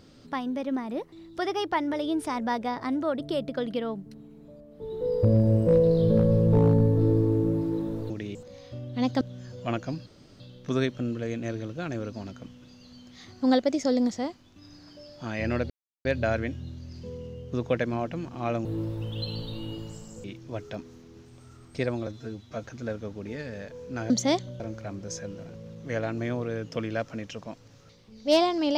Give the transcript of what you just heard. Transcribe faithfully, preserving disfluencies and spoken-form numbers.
பயன்பெறுமாறு புதுகை பண்பலையின் சார்பாக அன்போடு கேட்டுக்கொள்கிறோம். வணக்கம். வணக்கம். புதுகை பண்பலை நேயர்களுக்கு அனைவருக்கும் வணக்கம். உங்களை பற்றி சொல்லுங்கள் சார். என்னோட பேர் டார்வின். புதுக்கோட்டை மாவட்டம் ஆலம் வட்டம் கீரமங்கலத்துக்கு பக்கத்தில் இருக்கக்கூடிய நகரம் கிராமத்தை சேர்ந்தவன். வேளாண்மையும் ஒரு தொழிலாக பண்ணிகிட்ருக்கோம். வேளாண்மையில்